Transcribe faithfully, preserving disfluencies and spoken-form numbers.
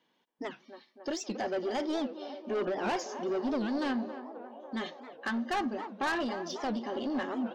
Nah, terus kita bagi lagi, dua belas dibagi dengan enam. Nah, angka berapa yang jika dikali enam